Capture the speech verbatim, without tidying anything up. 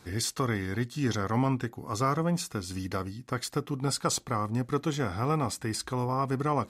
historii, rytíře, romantiku a zároveň jste zvídaví, tak jste tu dneska správně, protože Helena Stejskalová vybrala